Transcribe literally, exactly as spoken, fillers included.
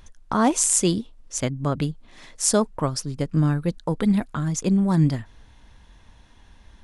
"I see," said Bobby, so crossly that Margaret opened her eyes in wonder.